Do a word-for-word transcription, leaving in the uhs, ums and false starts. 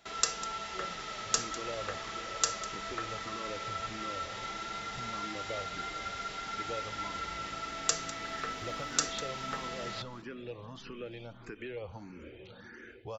vincolava le serie da colore fino a una بعد عباد الله لقد بشر الله عز وجل الرسل لنتبعهم